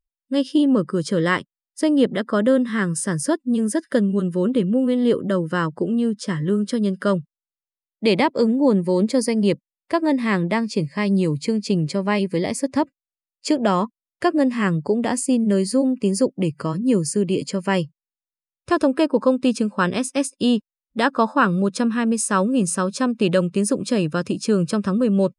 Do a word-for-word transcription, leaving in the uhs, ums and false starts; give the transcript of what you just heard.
Ngay khi mở cửa trở lại, doanh nghiệp đã có đơn hàng sản xuất nhưng rất cần nguồn vốn để mua nguyên liệu đầu vào cũng như trả lương cho nhân công. Để đáp ứng nguồn vốn cho doanh nghiệp, các ngân hàng đang triển khai nhiều chương trình cho vay với lãi suất thấp. Trước đó, các ngân hàng cũng đã xin nới room tín dụng để có nhiều dư địa cho vay. Theo thống kê của công ty chứng khoán ét ét i, đã có khoảng một trăm hai mươi sáu nghìn sáu trăm tỷ đồng tín dụng chảy vào thị trường trong tháng mười một,